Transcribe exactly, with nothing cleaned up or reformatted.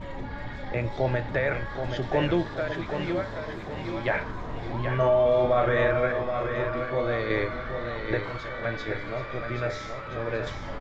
en cometer su conducta, su conducta, y ya, no va a haber otro tipo de, de consecuencias, ¿no? ¿Qué opinas sobre eso?